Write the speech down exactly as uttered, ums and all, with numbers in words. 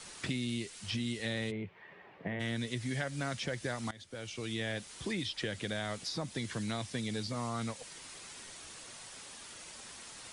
P G A. And if you have not checked out my special yet, please check it out. Something from Nothing. It is on